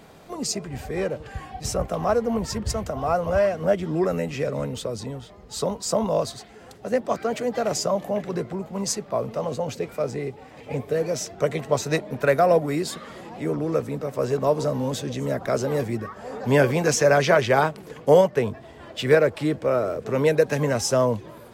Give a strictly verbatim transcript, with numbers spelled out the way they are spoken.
Município de Feira, de Santa Amaro, é do município de Santa Amaro, não é, não é de Lula nem de Jerônimo sozinhos, são, são nossos. Mas é importante a interação com o poder público municipal, então nós vamos ter que fazer entregas para que a gente possa entregar logo isso e o Lula vir para fazer novos anúncios de Minha Casa Minha Vida. Minha vinda será já já. Ontem tiveram aqui para a minha determinação